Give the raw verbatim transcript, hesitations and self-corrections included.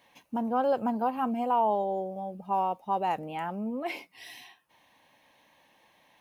มันก็ ล มันก็ทำให้เรา พอ พอแบบเนี้ย ไม่